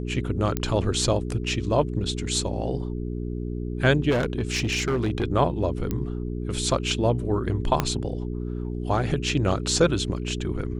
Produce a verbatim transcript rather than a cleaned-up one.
She could not tell herself that she loved Mister Saul. And yet, if she surely did not love him, if such love were impossible, why had she not said as much to him?